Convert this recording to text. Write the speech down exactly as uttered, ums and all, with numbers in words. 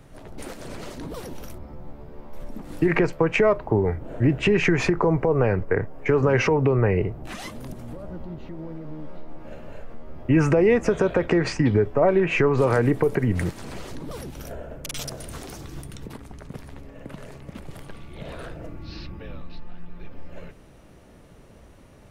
Тільки спочатку відчищу всі компоненти, що знайшов до неї. І здається, це таки всі деталі, що взагалі потрібні.